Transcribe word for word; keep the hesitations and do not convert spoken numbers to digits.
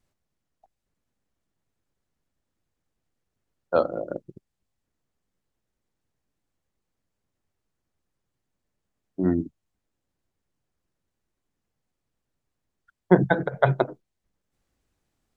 Ja, hm.